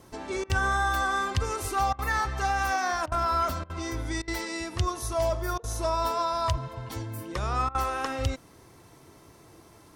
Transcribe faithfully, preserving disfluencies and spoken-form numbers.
E ando sobre a terra e vivo sob o sol.